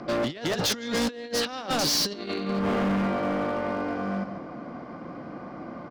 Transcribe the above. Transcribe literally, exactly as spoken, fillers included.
Yet the truth is hard to see.